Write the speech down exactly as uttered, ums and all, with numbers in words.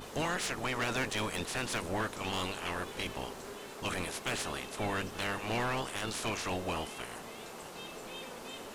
Or should we rather do intensive work among our people, looking especially toward their moral and social welfare?